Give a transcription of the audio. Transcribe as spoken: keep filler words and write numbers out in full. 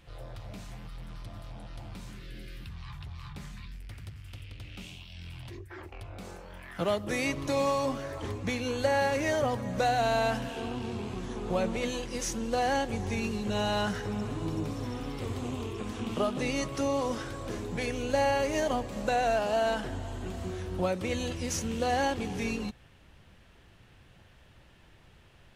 رضيت بالله ربا وبالإسلام دينا رضيت بالله ربا وبالإسلام دينا